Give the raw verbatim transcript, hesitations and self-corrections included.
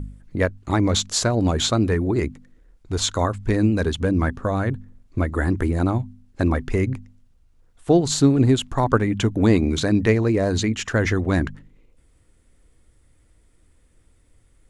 Yet I must sell my Sunday wig, the scarf pin that has been my pride, my grand piano, and my pig. Full soon his property took wings, and daily as each treasure went,